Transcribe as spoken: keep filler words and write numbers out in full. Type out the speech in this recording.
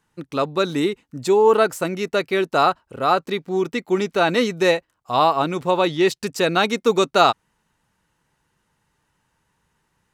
ಕ್ಲಬ್ಬಲ್ಲಿ ಜೋರಾಗ್ ಸಂಗೀತ ಕೇಳ್ತಾ ರಾತ್ರಿ ಪೂರ್ತಿ ಕುಣೀತಾನೇ ಇದ್ದೆ, ಆ ಅನುಭವ ಎಷ್ಟ್ ಚೆನ್ನಾಗಿತ್ತು ಗೊತ್ತಾ!